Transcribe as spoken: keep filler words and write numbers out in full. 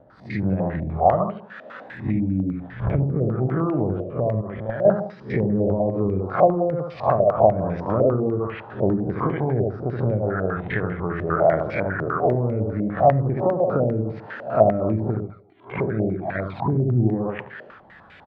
in ninety-one. The inventor was John McManus, and you'll also the colorist, Todd Klein as letterer, Elisa Cushing as assistant editor, and Terry Berger as editor. Or as the comic itself says, uh, Lisa Cushing as Queen of New York,